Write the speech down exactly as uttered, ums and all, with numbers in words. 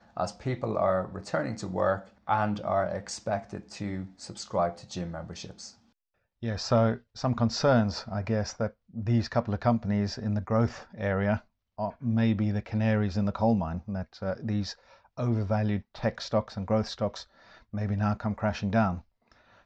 as people are returning to work and are expected to subscribe to gym memberships. Yeah, so some concerns, I guess, that these couple of companies in the growth area are maybe the canaries in the coal mine, and that uh, these overvalued tech stocks and growth stocks maybe now come crashing down.